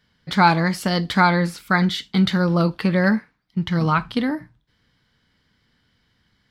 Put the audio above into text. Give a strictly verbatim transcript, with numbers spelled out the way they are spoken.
Trotter, said Trotter's French interlocutor. Interlocutor?